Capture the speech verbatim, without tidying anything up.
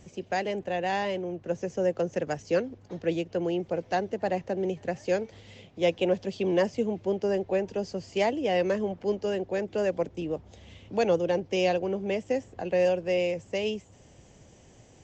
municipal entrará en un proceso de conservación, un proyecto muy importante para esta administración, ya que nuestro gimnasio es un punto de encuentro social y además un punto de encuentro deportivo. Bueno, durante algunos meses, alrededor de seis